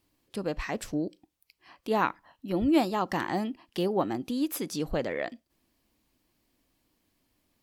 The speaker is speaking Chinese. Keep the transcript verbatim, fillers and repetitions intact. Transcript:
就被排除。第二，永远要感恩给我们第一次机会的人。